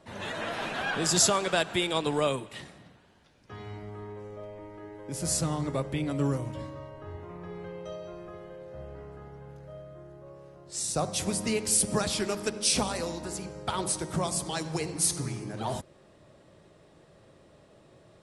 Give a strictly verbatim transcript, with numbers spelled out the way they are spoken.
This is a song about being on the road. This is a song about being on the road. Such was the expression of the child as he bounced across my windscreen and off.